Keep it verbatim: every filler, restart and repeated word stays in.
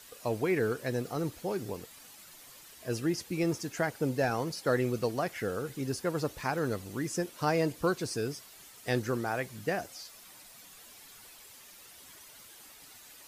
a waiter, and an unemployed woman. As Reese begins to track them down, starting with the lecturer, he discovers a pattern of recent high-end purchases and dramatic deaths.